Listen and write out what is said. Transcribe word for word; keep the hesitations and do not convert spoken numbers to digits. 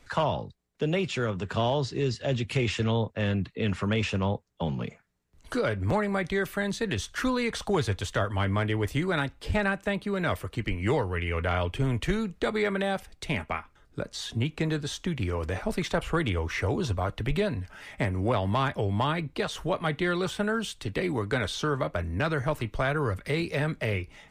calls. The nature of the calls is educational and informational only. Good morning, my dear friends. It is truly exquisite to start my Monday with you, and I cannot thank you enough for keeping your radio dial tuned to W M N F Tampa. Let's sneak into the studio. The Healthy Steps radio show is about to begin. And well, my, oh my, guess what, my dear listeners? Today we're going to serve up another healthy platter of A M A,